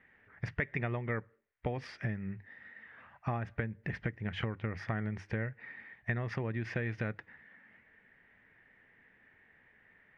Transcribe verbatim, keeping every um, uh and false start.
expecting a longer pause and uh, spent expecting a shorter silence there. And also what you say is that